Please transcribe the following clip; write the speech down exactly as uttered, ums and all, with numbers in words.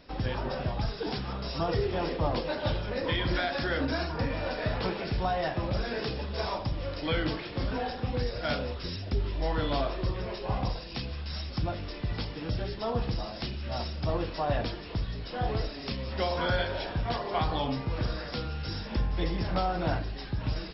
Most skillful. Ian Beckram. Quickest player. Luke. Uh, Warrior. Sl Did I say slowest player? No, slowest player. Scott Birch. Fat Lump. Biggest moaner.